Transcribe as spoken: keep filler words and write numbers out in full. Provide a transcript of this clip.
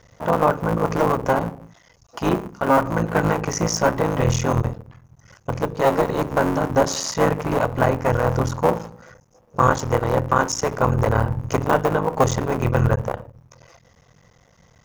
तो अलॉटमेंट मतलब होता है कि अलॉटमेंट करना किसी सर्टेन रेशियो में, मतलब कि अगर एक बंदा दस शेयर के लिए अप्लाई कर रहा है तो उसको पाँच देना या पाँच से कम देना, कितना देना वो क्वेश्चन में गिवन रहता है।